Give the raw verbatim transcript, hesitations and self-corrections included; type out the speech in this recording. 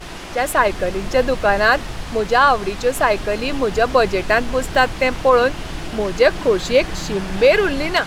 त्या सायकलींच्या दुकानांत म्हज्या आवडीच्यो सायकली म्हज्या बजेटांत बसतात तें पळोवन म्हजे खोशयेक शीममेर उरलीना.